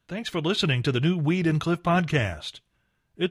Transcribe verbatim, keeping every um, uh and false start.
Thanks for listening to the new Weed and Cliff podcast.